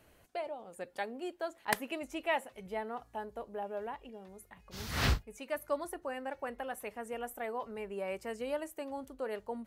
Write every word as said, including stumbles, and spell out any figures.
Espero ser changuitos. Así que mis chicas, ya no tanto bla bla bla y vamos a comenzar. Mis chicas, como se pueden dar cuenta, las cejas ya las traigo media hechas. Yo ya les tengo un tutorial completo